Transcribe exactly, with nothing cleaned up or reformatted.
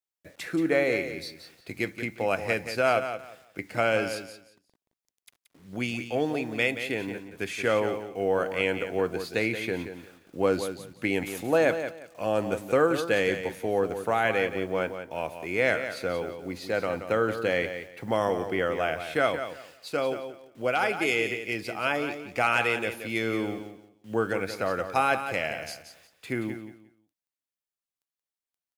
two days to give people a heads up because we only mentioned the show or and or the station was being flipped on the Thursday before the Friday we went off the air. So we said on Thursday, tomorrow will be our last show. So what I did is I got in a few, we're going to start a podcast to